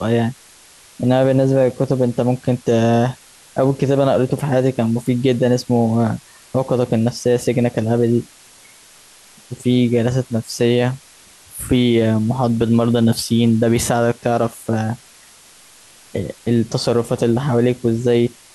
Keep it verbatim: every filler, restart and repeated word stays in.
يعني. انما بالنسبه للكتب انت ممكن ت... اول كتاب انا قريته في حياتي كان مفيد جدا، اسمه آه، عقدك النفسيه سجنك الابدي. وفي جلسات نفسيه، في آه، محاط بالمرضى النفسيين، ده بيساعدك تعرف آه، التصرفات اللي حواليك وازاي